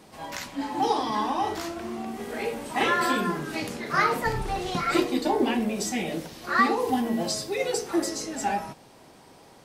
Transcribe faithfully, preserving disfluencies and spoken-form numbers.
Aww. Thank you. If you don't mind me saying, you're one of the sweetest princesses I've